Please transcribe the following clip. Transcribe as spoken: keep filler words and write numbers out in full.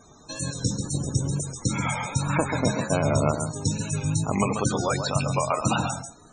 I'm gonna put the lights on the bottom.